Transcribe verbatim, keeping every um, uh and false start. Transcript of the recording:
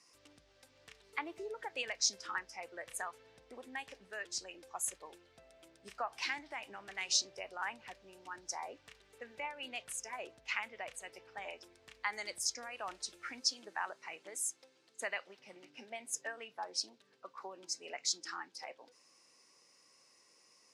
And if you look at the election timetable itself, it would make it virtually impossible. You've got candidate nomination deadline happening one day. The very next day, candidates are declared, and then it's straight on to printing the ballot papers so that we can commence early voting according to the election timetable.